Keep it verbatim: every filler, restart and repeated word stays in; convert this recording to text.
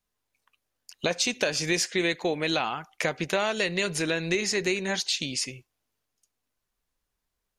La città si descrive come la "capitale neozelandese dei narcisi".